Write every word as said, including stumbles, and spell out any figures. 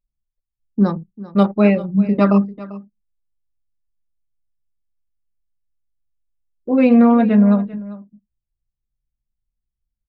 No, no puedo, no soy capaz. Uy, no, yo no.